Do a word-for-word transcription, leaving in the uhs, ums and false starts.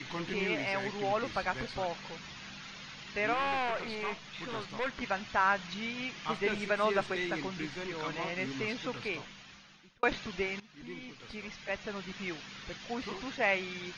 che è un ruolo pagato poco, però eh, ci sono molti vantaggi che derivano da questa condizione, nel senso che i tuoi studenti ti rispettano di più, per cui se tu sei